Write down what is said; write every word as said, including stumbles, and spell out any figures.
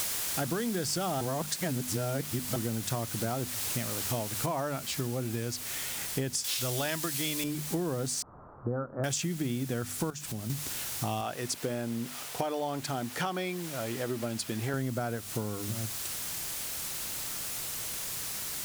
I bring this up, and uh, we're going to talk about it. Can't really call it a car, not sure what it is. It's the Lamborghini Urus, their S U V, their first one. Uh, it's been quite a long time coming. Uh, everyone's been hearing about it for uh,